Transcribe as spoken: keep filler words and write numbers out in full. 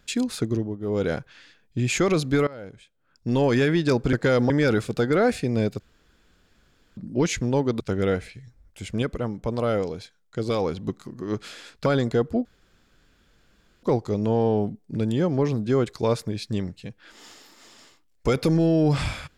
учился, грубо говоря, еще разбираюсь. Но я видел примеры фотографий на это. Очень много фотографий. То есть мне прям понравилось. Казалось бы, маленькая пуколка, но на нее можно делать классные снимки. Поэтому